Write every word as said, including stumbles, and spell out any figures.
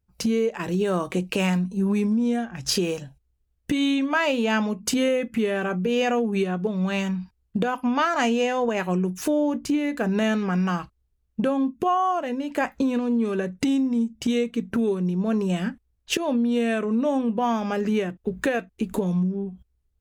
tye aryo keken i wi mia acel pii ma iyamo tye pyerabiro wiye abongwen dok man aye oweko lupur tye ka nen manok dong pore ni ka in onyo latini tye ki two nimonia ci myero onong bongo malyet oket i komwu.